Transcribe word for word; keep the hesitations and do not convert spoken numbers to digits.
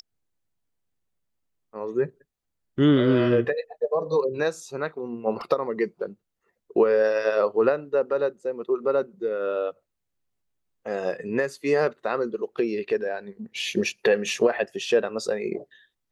فاهم قصدي؟ آه، امم. تاني حاجة برضو الناس هناك م- محترمة جدا. وهولندا بلد زي ما تقول بلد، آه، الناس فيها بتتعامل برقي كده، يعني مش مش مش واحد في الشارع مثلا